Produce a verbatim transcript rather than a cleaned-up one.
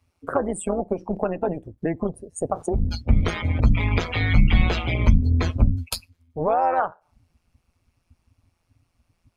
tradition que je comprenais pas du tout. Mais écoute, c'est parti. Voilà.